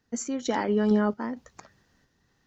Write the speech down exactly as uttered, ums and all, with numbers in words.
مسیر جریان یابد.